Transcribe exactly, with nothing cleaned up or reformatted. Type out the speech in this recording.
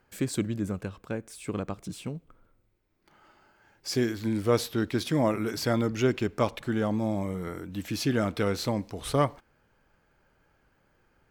fait celui des interprètes sur la partition ? C'est une vaste question. C'est un objet qui est particulièrement euh, difficile et intéressant pour ça.